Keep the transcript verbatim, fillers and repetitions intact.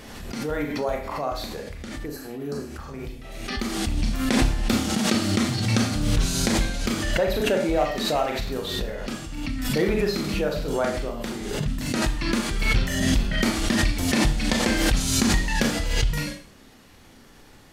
Very bright caustic. It's really clean. Thanks for checking out the Sonic Steel Stair. Maybe this is just the right drum for you.